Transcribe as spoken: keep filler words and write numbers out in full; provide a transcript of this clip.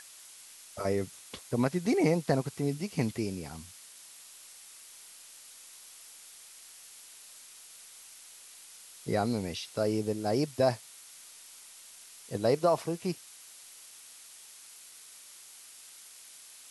طيب. طب ما تديني هنت، انا كنت مديك هنتين يا عم. يا عم ماشي. طيب اللعيب ده اللعيب ده افريقي؟